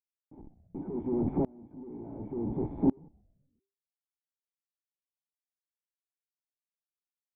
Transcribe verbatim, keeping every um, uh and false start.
because you were trying to realize you're just